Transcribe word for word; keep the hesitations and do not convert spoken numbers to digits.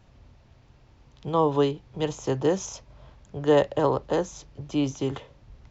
новый мерседес глс дизель